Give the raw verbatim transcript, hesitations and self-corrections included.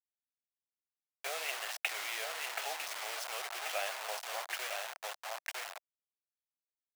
Early in his career, Kogi's most notable client was Montreal.